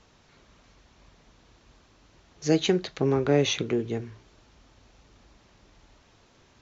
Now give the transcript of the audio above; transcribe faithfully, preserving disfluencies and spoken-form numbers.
зачем ты помогаешь людям